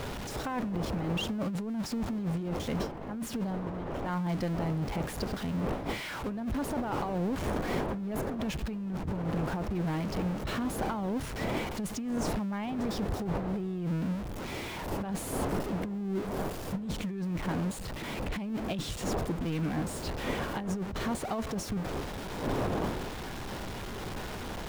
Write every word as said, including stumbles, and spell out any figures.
Jetzt fragen dich Menschen, und wonach suchen die wirklich? Kannst du da noch mehr Klarheit in deine Texte bringen? Und dann pass aber auf, und jetzt kommt der springende Punkt im Copywriting, pass auf, dass dieses vermeintliche Problem, was du nicht lösen kannst, kein echtes Problem ist. Also pass auf, dass du